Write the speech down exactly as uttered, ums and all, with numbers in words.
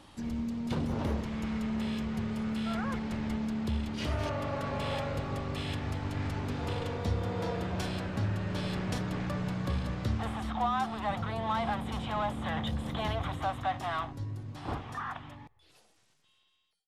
Squad, we got a green light on C T O S search. Scanning for suspect now.